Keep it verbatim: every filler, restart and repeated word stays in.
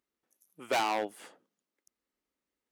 valve